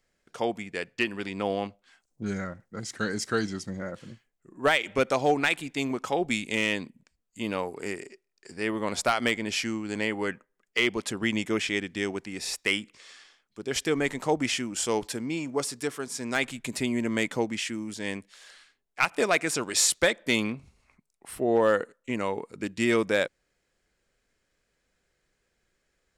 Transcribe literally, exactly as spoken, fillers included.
Kobe that didn't really know him. Yeah, that's crazy. It's crazy what's been happening. Right, but the whole Nike thing with Kobe, and you know, it, they were going to stop making the shoe, then they were able to renegotiate a deal with the estate, but they're still making Kobe shoes. So to me, what's the difference in Nike continuing to make Kobe shoes? And I feel like it's a respect thing for, you know, the deal that